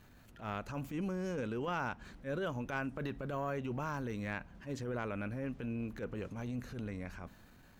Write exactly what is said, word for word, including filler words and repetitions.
ทำฝีมือหรือว่าในเรื่องของการประดิษฐ์ประดอยอยู่บ้านอะไรเงี้ยให้ใช้เวลาเหล่านั้นให้เป็นเกิดประโยชน์มากยิ่งขึ้นอะไรเงี้ยครับ